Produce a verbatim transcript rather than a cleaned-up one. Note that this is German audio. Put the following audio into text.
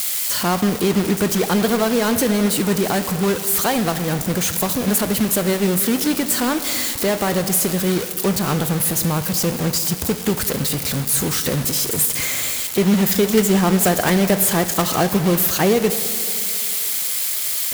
haben eben über die andere Variante, nämlich über die alkoholfreien Varianten gesprochen. Und das habe ich mit Saverio Friedli getan, der bei der Distillerie unter anderem fürs Marketing und die Produktentwicklung zuständig ist. Eben, Herr Friedli, Sie haben seit einiger Zeit auch alkoholfreie Getränke